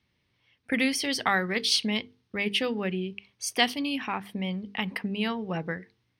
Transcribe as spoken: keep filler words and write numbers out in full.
Producers are Rich Schmidt, Rachel Woody, Stephanie Hoffman, and Camille Weber.